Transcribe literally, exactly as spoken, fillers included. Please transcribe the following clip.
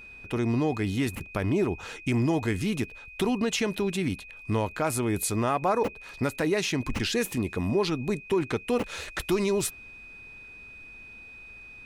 который много ездит по миру и много видит, трудно чем-то удивить. Но оказывается наоборот. Настоящим путешественником может быть только тот, кто не устал